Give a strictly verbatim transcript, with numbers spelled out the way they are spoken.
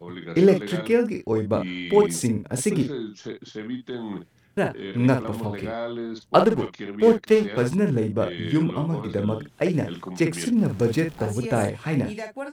Electricalꯒꯤ ꯑꯣꯏꯕ ꯄꯣꯠꯁꯤꯡ ꯑꯁꯤꯒꯤ ꯈꯔ ꯉꯛꯄ ꯐꯥꯎꯈꯤ꯫ ꯑꯗꯨꯕꯨ ꯄꯣꯠ-ꯆꯩ ꯐꯖꯅ ꯂꯩꯕ ꯌꯨꯝ ꯑꯃꯒꯤꯗꯃꯛ ꯑꯩꯅ ꯆꯦꯛꯁꯤꯟꯅ ꯕꯖꯦꯠ ꯇꯧꯕ ꯇꯥꯏ ꯍꯥꯏꯅ